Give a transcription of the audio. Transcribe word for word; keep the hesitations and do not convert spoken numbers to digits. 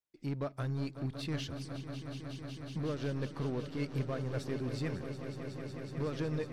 ибо они утешатся. Блаженны кроткие, ибо они наследуют землю. Блаженны